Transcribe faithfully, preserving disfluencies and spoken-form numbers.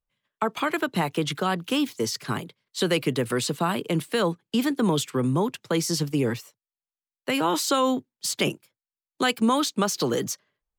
are part of a package God gave this kind so they could diversify and fill even the most remote places of the earth. They also stink. Like most mustelids,